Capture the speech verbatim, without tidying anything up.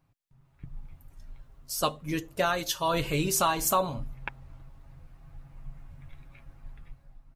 十月芥菜起晒心